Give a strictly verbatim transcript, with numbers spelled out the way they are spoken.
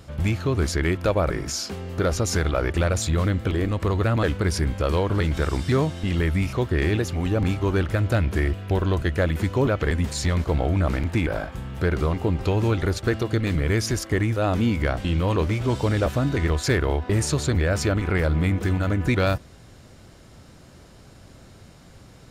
dijo Desiree Tavares. Tras hacer la declaración en pleno programa, el presentador le interrumpió, y le dijo que él es muy amigo del cantante, por lo que calificó la predicción como una mentira. Perdón, con todo el respeto que me mereces, querida amiga, y no lo digo con el afán de grosero, eso se me hace a mí realmente una mentira.